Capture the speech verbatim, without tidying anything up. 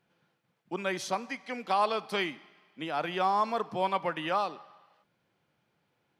உன்னை சந்திக்கும் காலத்தை நீ அறியாமற் போனபடியால்